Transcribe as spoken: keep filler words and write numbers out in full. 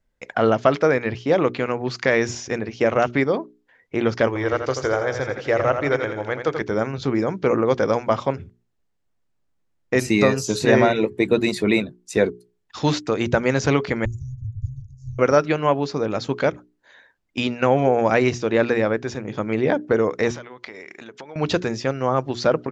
A la falta de energía, lo que uno busca es energía rápido y los carbohidratos te dan esa energía rápida en el momento que te dan un subidón, pero luego te da un bajón. Sí, eso se llaman Entonces, los picos de insulina, ¿cierto? justo, y también es algo que me... La verdad, yo no abuso del azúcar y no hay historial de diabetes en mi familia, pero es algo que le pongo mucha atención no a abusar